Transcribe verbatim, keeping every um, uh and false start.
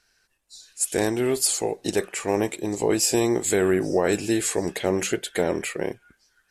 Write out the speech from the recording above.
Standards for electronic invoicing vary widely from country to country.